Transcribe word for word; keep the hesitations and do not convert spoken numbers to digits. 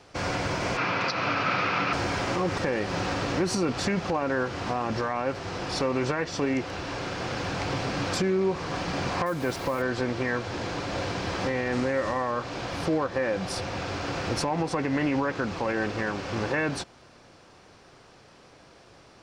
Okay, this is a two platter uh, drive, so there's actually two hard disk platters in here, and there are four heads. It's almost like a mini record player in here. And the heads